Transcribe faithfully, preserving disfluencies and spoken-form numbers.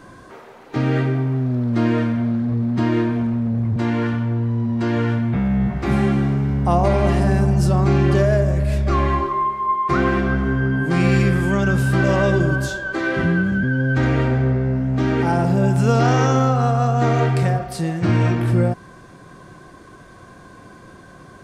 All hands on deck, we've run afloat. I heard the captain cry.